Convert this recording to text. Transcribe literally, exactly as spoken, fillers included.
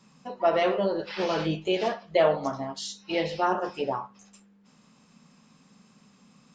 Va veure la llitera d'Èumenes i es va retirar.